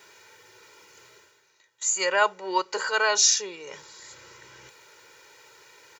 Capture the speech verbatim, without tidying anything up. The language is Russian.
все работы хороши